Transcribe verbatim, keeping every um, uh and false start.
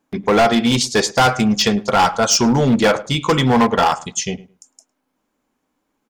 tipo la rivista è stata incentrata su lunghi articoli monografici.